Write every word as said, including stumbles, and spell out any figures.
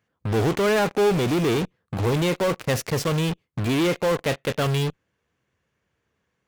বহুতৰে আকৌ মেলিলেই ঘৈণীয়েকৰ খেচখেচনি, গিৰিয়েকৰ কেটকেটনি,